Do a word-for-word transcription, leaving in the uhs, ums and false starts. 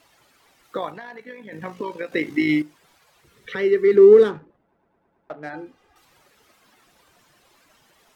ก่อนหน้านี้ก็ยังเห็นทำตัวปกติดีใครจะไปรู้ล่ะแบบนั้น